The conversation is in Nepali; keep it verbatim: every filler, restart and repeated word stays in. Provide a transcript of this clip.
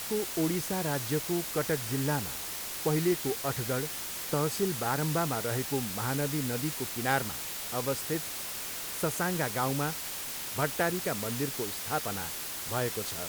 भारतको ओडिसा राज्यको कटक जिल्लामा पहिलेको अठगढ, तहसिल बारम्बामा रहेको महानदी नदीको किनारमा अवस्थित ससाङ्गा गाउँमा भट्टारिका मन्दिरको स्थापना भएको छ।